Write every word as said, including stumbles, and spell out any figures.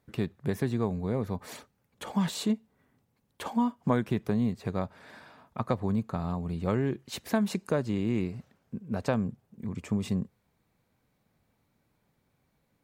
이렇게 메시지가 온 거예요. 그래서 청아 씨? 청아? 막 이렇게 했더니 제가 아까 보니까 우리 십삼 시까지 낮잠 우리 주무신